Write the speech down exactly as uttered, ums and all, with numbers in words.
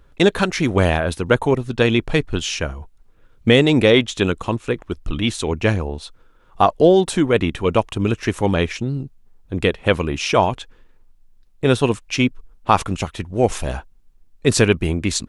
In a country where, as the record of the daily papers show, men engaged in a conflict with police or jails are all too ready to adopt a military formation and get heavily shot in a sort of cheap, half-constructed warfare, instead of being decent